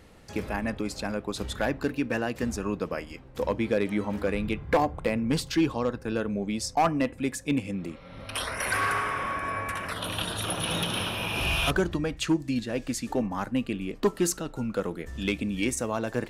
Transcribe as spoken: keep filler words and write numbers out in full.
के फैन है तो इस चैनल को सब्सक्राइब करके बेल आइकन जरूर दबाइए। तो अभी का रिव्यू हम करेंगे top ten mystery horror thriller movies on Netflix इन हिंदी। अगर तुम्हें छूट दी जाए किसी को मारने के लिए तो किसका खून करोगे? लेकिन ये सवाल अगर